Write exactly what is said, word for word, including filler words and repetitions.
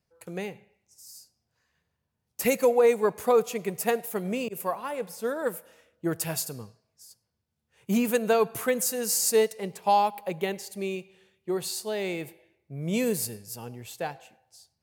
commands. Take away reproach and contempt from me, for I observe your testimonies. Even though princes sit and talk against me, your slave muses on your statutes.